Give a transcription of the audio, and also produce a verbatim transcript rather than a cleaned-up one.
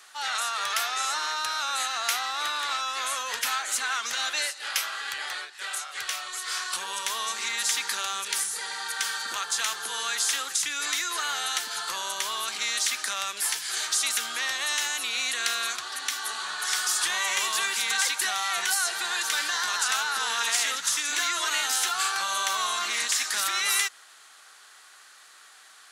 Part-time love it. Oh, here she comes. Watch out, boy, she'll chew you up. Oh, here she comes. She's a man-eater. Strangers oh, here she comes. Watch out, boy, she'll chew you up. Oh, here she comes.